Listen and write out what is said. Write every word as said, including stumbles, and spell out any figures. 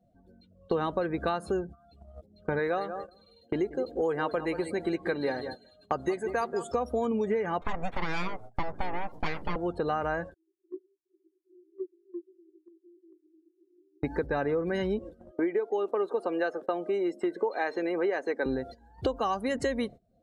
तो यहाँ पर विकास करेगा क्लिक, और यहाँ पर देखिए उसने क्लिक कर लिया है। अब देख सकते हैं आप उसका फोन मुझे यहाँ पर दिख रहा है, वो चला रहा है, दिक्कत आ रही है, और मैं यही वीडियो कॉल पर उसको समझा सकता हूँ कि इस चीज़ को ऐसे नहीं भाई ऐसे कर ले। तो काफ़ी अच्छे